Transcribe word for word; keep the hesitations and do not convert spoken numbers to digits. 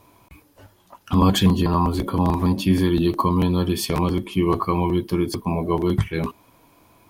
Abacengewe na muzika bumva n'icyizere gikomeye Knowless yamaze kwiyubakamo biturutse ku mugabo we Clement.